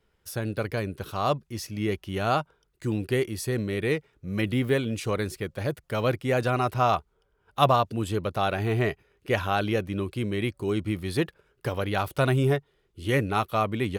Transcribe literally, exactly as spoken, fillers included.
Centre کا انتخاب اس لیے کیا کیونکہ اسے میرے میڈی ویل انشورنس کے تحت کور کیا جانا تھا۔ اب آپ مجھے بتا رہے ہیں کہ حالیہ دنوں کی میری کوئی بھی وزٹ کور یافتہ نہیں ہے؟ یہ ناقابل